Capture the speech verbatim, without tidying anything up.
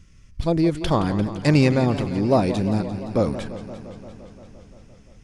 Plenty of time and any amount of light in that boat.